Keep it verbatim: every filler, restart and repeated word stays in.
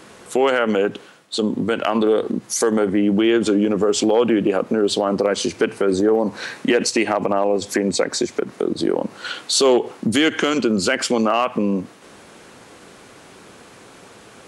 vorher mit, so mit anderen Firmen wie Waves oder Universal Audio, die hatten nur zweiunddreißig Bit Version, jetzt die haben alles vierundsechzig Bit Version. So, wir könnten sechs Monaten